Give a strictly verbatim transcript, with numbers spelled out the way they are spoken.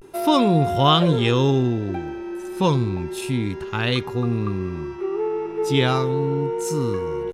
凤凰游，凤去台空，将自